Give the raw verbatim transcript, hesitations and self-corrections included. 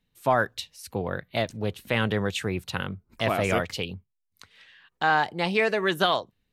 FART score, F, which found and retrieve time, Classic. F A R T. Uh, now, here are the results.